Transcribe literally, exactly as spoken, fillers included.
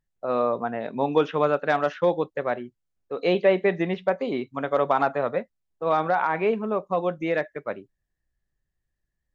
আহ, মানে মঙ্গল শোভাযাত্রায় আমরা শো করতে পারি। তো এই টাইপের জিনিসপাতি মনে করো বানাতে হবে। তো আমরা আগেই হলো খবর দিয়ে রাখতে পারি।